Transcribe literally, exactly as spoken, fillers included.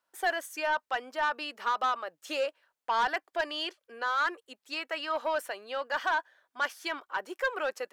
सरस्य पञ्जाबीधाबा मध्ये पालक् पनीर्, नान् इत्येतयोः संयोगः मह्यम् अधिकं रोचते।